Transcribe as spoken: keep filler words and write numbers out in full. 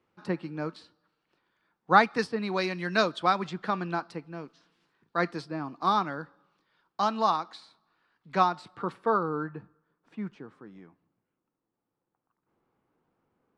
taking notes. Write this anyway in your notes. Why would you come and not take notes? Write this down. Honor unlocks God's preferred future for you.